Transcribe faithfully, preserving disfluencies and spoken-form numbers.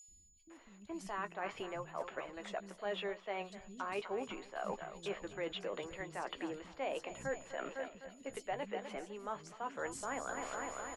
In fact, I see no help for him except the pleasure of saying, I told you so, if the bridge building turns out to be a mistake and hurts him. If it benefits him, he must suffer in silence.